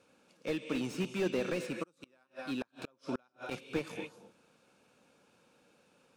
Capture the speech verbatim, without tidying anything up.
el principio de reciprocidad y la cláusula espejo.